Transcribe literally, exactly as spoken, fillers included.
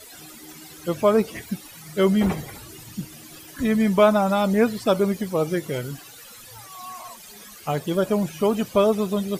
Eu falei que eu me, ia me embananar mesmo sabendo o que fazer, cara. Aqui vai ter um show de puzzles onde você